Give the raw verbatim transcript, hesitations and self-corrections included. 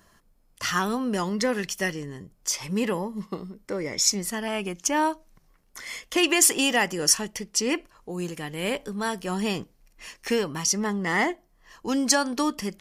다음 명절을 기다리는 재미로 또 열심히 살아야겠죠? 케이비에스 이 라디오 설 특집 오 일간의 음악여행, 그 마지막 날 운전도 대